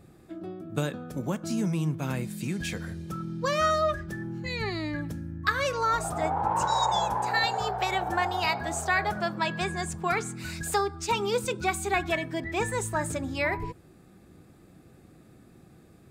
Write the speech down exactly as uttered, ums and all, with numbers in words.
But what do you mean by future? Well, hmm, I lost a teeny tiny bit of money at the startup of my business course, so Cheng Yu suggested I get a good business lesson here.